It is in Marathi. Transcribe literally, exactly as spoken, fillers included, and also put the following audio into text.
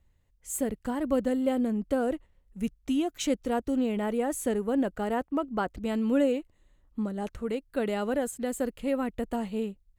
सरकार बदलल्यानंतर वित्तीय क्षेत्रातून येणाऱ्या सर्व नकारात्मक बातम्यांमुळे मला थोडे कड्यावर असल्यासारखे वाटत आहे.